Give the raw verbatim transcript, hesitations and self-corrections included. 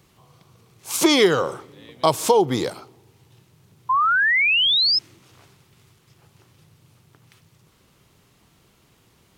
Fear, Amen. A phobia.